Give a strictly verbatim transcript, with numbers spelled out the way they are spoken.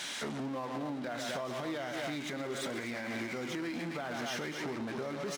گوناگون در سالهای اخیر جناب صالحی امیری راجع به این ورزش‌های پرمدال